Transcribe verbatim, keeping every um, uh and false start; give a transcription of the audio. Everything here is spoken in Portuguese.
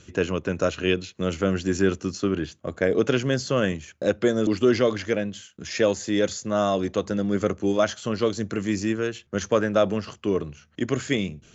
estejam atentos às redes, nós vamos dizer tudo sobre isto, ok? Outras menções, apenas os dois jogos grandes, Chelsea, Arsenal e Tottenham, Liverpool, acho que são jogos imprevisíveis, mas podem dar bons retornos. E por fim,